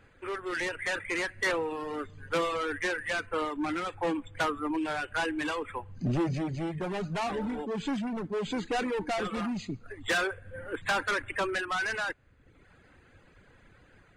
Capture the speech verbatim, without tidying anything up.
ډېر خیر خیریت دی او زه ډېر زیات مننه کوم تاسو زموږ کال ملاو شو. جی جی جی دا بس دا وګړي کوشش وینو کوشش کوي او کار کوي شي. تاسو سره چې کوم ملمانه